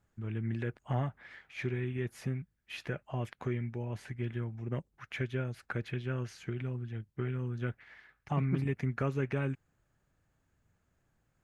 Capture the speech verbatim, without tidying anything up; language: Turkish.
Böyle millet aha şuraya geçsin işte altcoin boğası geliyor buradan uçacağız kaçacağız şöyle olacak böyle olacak. Tam milletin gaza gel